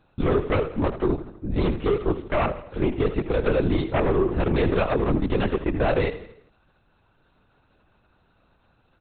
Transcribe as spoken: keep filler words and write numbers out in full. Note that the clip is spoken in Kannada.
ಲೋಫರ್ ಮತ್ತು ಜೀನ್ ಕೆ ಉಸ್ತಾದ್ ರೀತಿಯ ಚಿತ್ರಗಳಲ್ಲಿ ಅವರು ಧರ್ಮೇಂದ್ರ ಅವರೊಂದಿಗೆ ನಟಿಸಿದ್ದಾರೆ.